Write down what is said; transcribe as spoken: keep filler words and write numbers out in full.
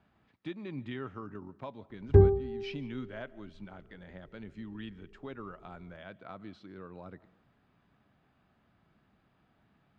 Didn't endear her to Republicans, but she knew that was not going to happen. If you read the Twitter on that, obviously there are a lot of